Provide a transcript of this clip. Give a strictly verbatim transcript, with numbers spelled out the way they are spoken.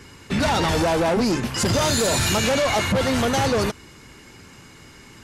Bigla ng Wawawi. Sa Guangzhou, maglaro at pwedeng manalo